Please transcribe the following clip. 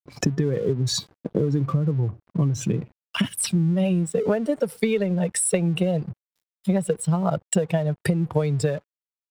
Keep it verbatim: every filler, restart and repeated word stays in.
to do it. It was it was incredible, honestly. That's amazing. When did the feeling like sink in? I guess it's hard to kind of pinpoint it